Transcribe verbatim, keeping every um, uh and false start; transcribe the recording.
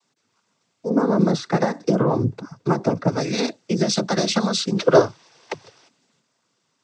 Un home emmascarat irromp, mata el cavaller i desapareix amb el cinturó.